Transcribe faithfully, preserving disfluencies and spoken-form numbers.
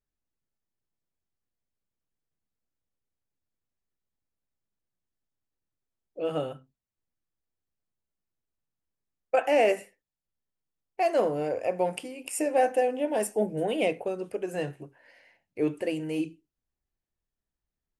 Aham. É, é não, é é bom que, que você vai até um dia mais. O ruim é quando, por exemplo, eu treinei.